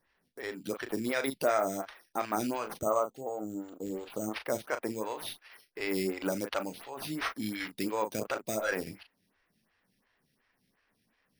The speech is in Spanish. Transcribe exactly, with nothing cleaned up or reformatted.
Eh, lo que tenía ahorita a mano estaba con eh, Franz Kafka, tengo dos, eh, La Metamorfosis y tengo Carta al Padre.